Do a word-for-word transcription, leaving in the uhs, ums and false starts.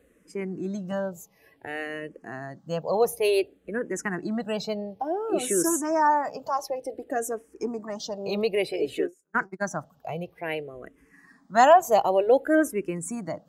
illegals, uh, uh, they have overstayed, you know, there's kind of immigration oh, issues. So they are incarcerated because of immigration Immigration issues, issues not because of any crime or what. Whereas uh, our locals, we can see that